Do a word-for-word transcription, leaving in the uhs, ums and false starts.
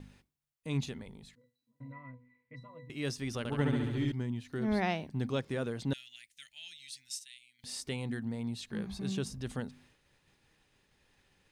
ancient manuscripts. Not, it's not like the E S V is like, we're going to use these manuscripts, right. neglect the others. No, like they're all using the same standard manuscripts. Mm-hmm. It's just a different.